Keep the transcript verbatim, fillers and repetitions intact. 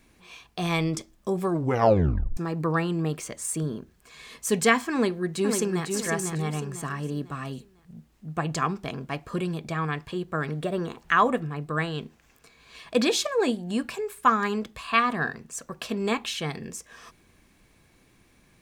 and overwhelmed my brain makes it seem. So definitely reducing like that reducing stress that, and that anxiety that. by by dumping, by putting it down on paper and getting it out of my brain. Additionally, you can find patterns or connections